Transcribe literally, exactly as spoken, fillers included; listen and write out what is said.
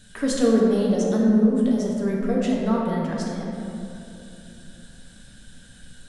Christo remained as unmoved as if the reproach had not been addressed to him.